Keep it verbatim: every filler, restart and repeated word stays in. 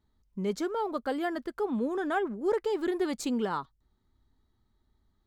நிஜமா உங்க கல்யாணத்துக்கு மூணு நாள் ஊருக்கே விருந்து வச்சீங்களா?